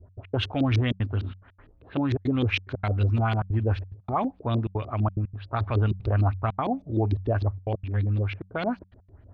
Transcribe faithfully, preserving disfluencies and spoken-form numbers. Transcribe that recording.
As congênitas são diagnosticadas na vida fetal, quando a mãe está fazendo pré-natal, o obstetra pode diagnosticar.